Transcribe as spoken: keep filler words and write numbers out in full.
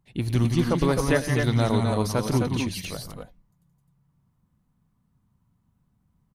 и в других областях международного сотрудничества.